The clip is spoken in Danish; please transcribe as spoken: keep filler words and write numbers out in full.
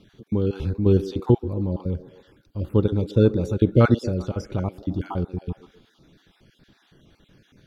mod, mod F C K om at, at få den her tredjeplads, og det bør de så altså også klare, fordi de har et,